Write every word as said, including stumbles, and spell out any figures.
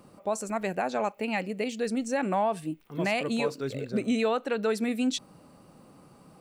propostas, na verdade, ela tem ali desde dois mil e dezenove. A nossa né? proposta e, dois mil e dezenove. E outra dois mil e vinte.